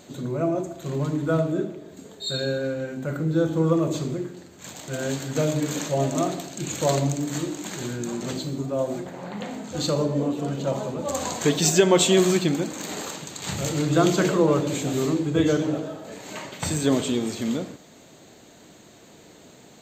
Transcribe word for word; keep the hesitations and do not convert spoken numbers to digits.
Turnuvaya aldık. Turnuva güzeldi. Ee, takımca turdan açıldık. Ee, güzel bir puanla üç puanımızı e, maçımızı da aldık. İnşallah bundan sonraki haftalar. Peki sizce maçın yıldızı kimdi? Yani Özcan Çakır olarak düşünüyorum. Bir de galiba. Sizce maçın yıldızı kimdi?